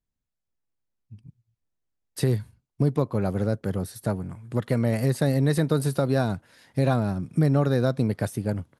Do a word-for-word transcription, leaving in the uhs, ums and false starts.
Sí, muy poco, la verdad, pero sí está bueno. Porque me, esa- en ese entonces todavía era menor de edad y me castigaron.